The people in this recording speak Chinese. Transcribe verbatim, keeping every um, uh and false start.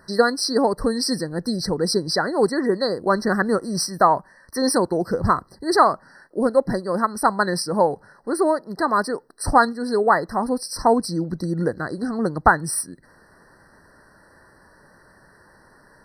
极端气候吞噬整个地球的现象，因为我觉得人类完全还没有意识到这件事有多可怕。因为像我很多朋友他们上班的时候，我就说你干嘛就穿就是外套，他说超级无敌冷啊，银行冷个半死。